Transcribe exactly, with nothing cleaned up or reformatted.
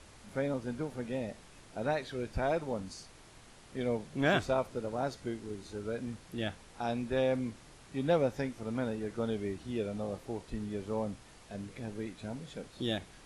finals, and don't forget, I'd actually retired once, you know, yeah. just after the last book was uh, written. Yeah. And um, you never think for a minute you're going to be here another fourteen years on and have weight championships. Yeah.